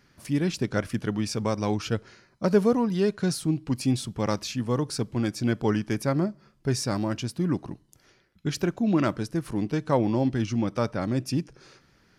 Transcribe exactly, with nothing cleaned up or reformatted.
Firește că ar fi trebuit să bat la ușă. Adevărul e că sunt puțin supărat și vă rog să puneți nepolitețea mea pe seama acestui lucru. Își trecu mâna peste frunte ca un om pe jumătate amețit,